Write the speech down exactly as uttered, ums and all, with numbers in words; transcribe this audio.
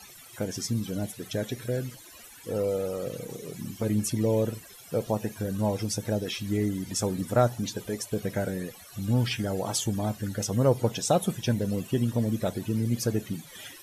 care se simt jenați de ceea ce cred, părinților, poate că nu au ajuns să creadă și ei, li s-au livrat niște texte pe care nu și le-au asumat încă sau nu le-au procesat suficient de mult, fie din comoditate, fie din lipsă de timp,